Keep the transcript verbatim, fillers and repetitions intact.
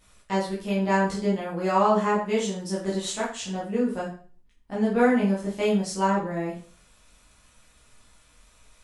As we came down to dinner, we all had visions of the destruction of Louvain and the burning of the famous library.